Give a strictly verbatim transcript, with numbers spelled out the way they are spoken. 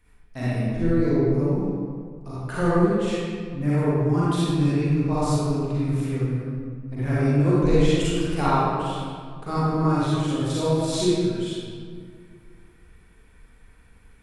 an imperial will, a courage never once admitting the possibility of failure, and having no patience with cowards, compromisers, or self-seekers.